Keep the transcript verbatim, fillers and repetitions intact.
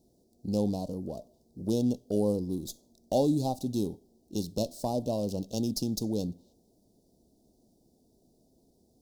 no matter what, win or lose. All you have to do is bet five dollars on any team to win.